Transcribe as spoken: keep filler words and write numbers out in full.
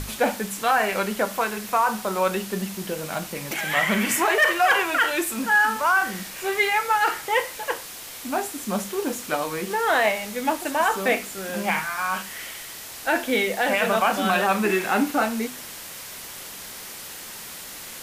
Staffel zwei und ich habe voll den Faden verloren. Ich bin nicht gut darin, Anfänge zu machen. Wie soll ich die Leute begrüßen? Mann! So wie immer. Meistens machst du das, glaube ich. Nein, wir machen es immer abwechselnd. So. Ja. Okay, also hey, aber warte mal, haben wir den Anfang nicht...